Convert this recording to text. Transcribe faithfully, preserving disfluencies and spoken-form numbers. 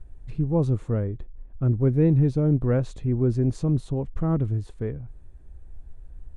He was afraid, and within his own breast he was in some sort proud of his fear.